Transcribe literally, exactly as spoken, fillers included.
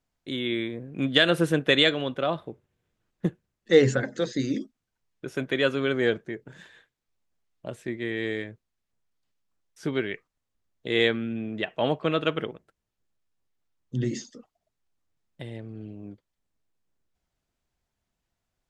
Y ya no se sentiría como un trabajo, Exacto, sí. se sentiría súper divertido. Así que, súper bien. Em, ya, vamos con otra pregunta. Listo. Em,